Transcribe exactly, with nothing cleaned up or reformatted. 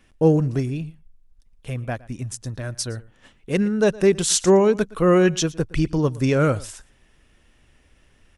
"Only," came back the instant answer, "in that they destroy the courage of the people of the earth."